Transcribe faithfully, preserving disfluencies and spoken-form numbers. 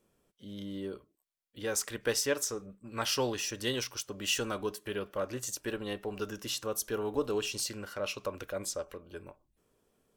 И я, скрипя сердце, нашел еще денежку, чтобы еще на год вперед продлить. И теперь у меня, я помню, до две тысячи двадцать первого года очень сильно хорошо там до конца продлено.